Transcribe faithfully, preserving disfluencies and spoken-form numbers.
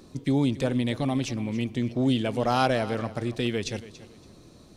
in più in termini economici in un momento in cui lavorare e avere una partita I V A è certo.